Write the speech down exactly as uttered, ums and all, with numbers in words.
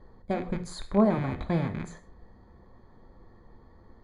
that could spoil my plans.